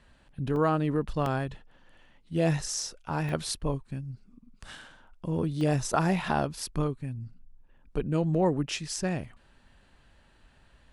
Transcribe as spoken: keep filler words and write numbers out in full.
And Dorani replied, "Yes, I have spoken. Oh, yes, I have spoken." But no more would she say.